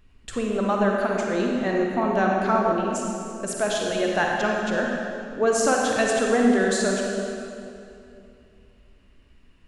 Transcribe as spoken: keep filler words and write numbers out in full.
between the mother country and quondam colonies, especially at that juncture, was such as to render such